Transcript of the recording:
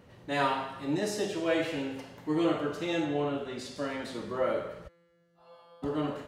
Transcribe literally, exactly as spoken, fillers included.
Now, in this situation, we're going to pretend one of these springs are broke. We're going to